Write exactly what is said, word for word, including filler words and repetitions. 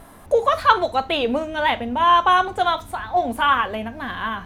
กูก็ทำปกติมึงอะไรเป็นบ้าป้ามึงจะมาองศาอะไรนักหนา